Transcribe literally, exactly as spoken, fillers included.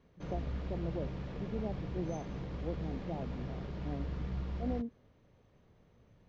stuff from the work. We do have to figure out what kind of job you have, right? And then